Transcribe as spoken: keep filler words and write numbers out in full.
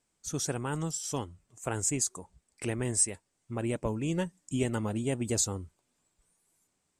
Sus hermanos son Francisco, Clemencia, María Paulina y Ana María Villazón.